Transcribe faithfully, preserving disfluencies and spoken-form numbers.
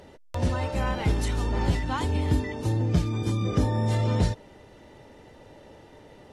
Oh my god, I totally got you.